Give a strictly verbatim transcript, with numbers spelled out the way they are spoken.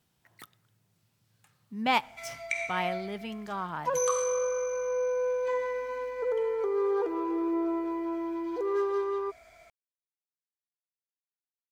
met by a living God.